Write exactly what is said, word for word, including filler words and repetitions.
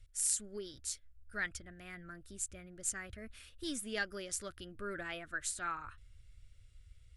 "Sweet," grunted a man-monkey standing beside her. "He's the ugliest-looking brute I ever saw."